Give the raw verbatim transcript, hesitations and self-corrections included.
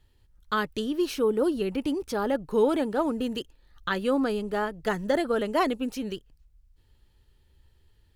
ఆ టీవీ షోలో ఎడిటింగ్ చాలా ఘోరంగా ఉండింది, అయోమయంగా, గందరగోళంగా అనిపించింది.